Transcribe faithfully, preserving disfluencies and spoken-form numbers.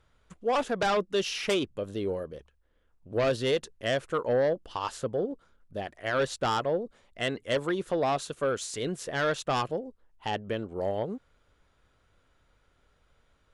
What about the shape of the orbit? Was it, after all, possible that Aristotle and every philosopher since Aristotle had been wrong?